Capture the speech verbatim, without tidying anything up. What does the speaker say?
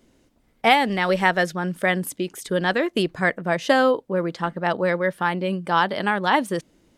And now we have As One Friend Speaks to Another, the part of our show where we talk about where we're finding God in our lives this